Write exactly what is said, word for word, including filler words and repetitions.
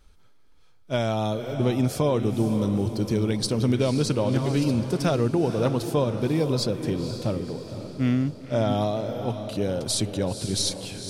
Det var inför då domen mot Theodor Engström som bedömdes idag. Det blev inte terrordåd, däremot förberedelse till terrordåd. Mm. Och psykiatrisk